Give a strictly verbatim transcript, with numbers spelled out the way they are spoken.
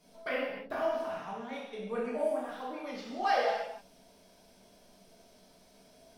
เป็นเจ้าสาวไงไอ้วานิโอมันนะเขาวิ่งไปช่วยอ่ะ